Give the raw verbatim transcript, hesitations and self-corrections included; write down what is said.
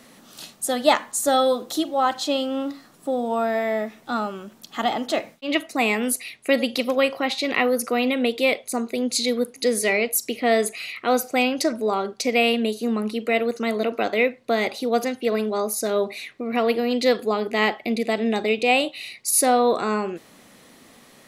So yeah, so keep watching for um, how to enter. Change of plans for the giveaway question. I was going to make it something to do with desserts because I was planning to vlog today making monkey bread with my little brother, but he wasn't feeling well, so we're probably going to vlog that and do that another day. So um